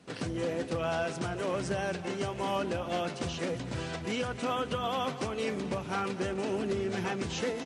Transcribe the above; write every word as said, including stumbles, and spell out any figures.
یه تو از من و زردی یا مال آتیشه، بیا تا دعا کنیم با هم بمونیم همیشه.